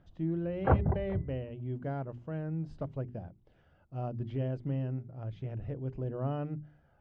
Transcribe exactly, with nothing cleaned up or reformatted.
It's too late, baby. You got a friend. Stuff like that. Uh, the Jazzman, uh, she had a hit with later on.